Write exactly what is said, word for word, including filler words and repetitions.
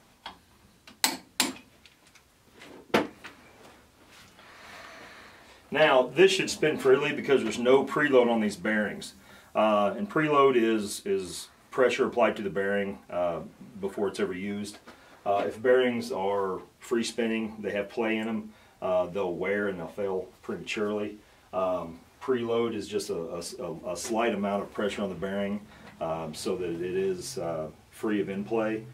Now this should spin freely because there's no preload on these bearings, uh, and preload is is pressure applied to the bearing uh, before it's ever used. Uh, if bearings are free spinning, they have play in them, uh, they'll wear and they'll fail prematurely. Um, preload is just a, a, a slight amount of pressure on the bearing um, so that it is uh, free of in play.